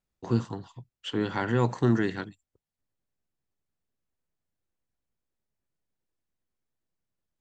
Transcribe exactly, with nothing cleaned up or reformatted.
不会很好，所以还是要控制一下这个。